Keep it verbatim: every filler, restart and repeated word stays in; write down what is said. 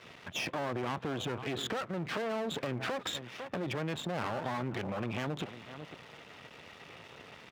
are the authors of Escarpment Trails and Trucks, and they join us now on Good Morning Hamilton.